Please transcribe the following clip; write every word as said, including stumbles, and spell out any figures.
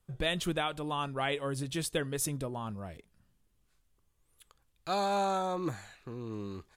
bench without DeLon Wright, or is it just they're missing DeLon Wright? Um, hmm.